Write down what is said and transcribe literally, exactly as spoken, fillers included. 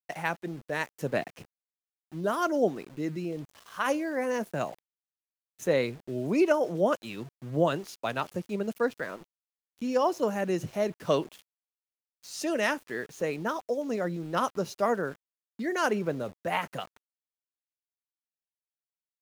that happened back to back. Not only did the entire N F L say, we don't want you once by not taking him in the first round, he also had his head coach soon after say, not only are you not the starter, you're not even the backup.